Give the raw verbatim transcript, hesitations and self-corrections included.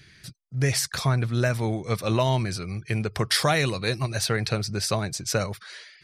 this kind of level of alarmism in the portrayal of it, not necessarily in terms of the science itself,